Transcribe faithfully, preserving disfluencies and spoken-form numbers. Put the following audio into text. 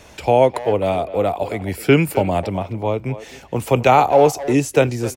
Talk oder, oder auch irgendwie Filmformate machen wollten. Und von da aus ist dann dieses